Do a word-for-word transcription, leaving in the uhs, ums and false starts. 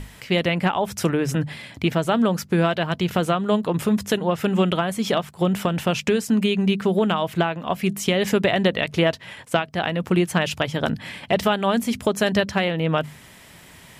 Querdenker aufzulösen. Die Versammlungsbehörde hat die Versammlung um fünfzehn Uhr fünfunddreißig aufgrund von Verstößen gegen die Corona-Auflagen offiziell für beendet erklärt, sagte eine Polizeisprecherin. Etwa neunzig Prozent der Teilnehmer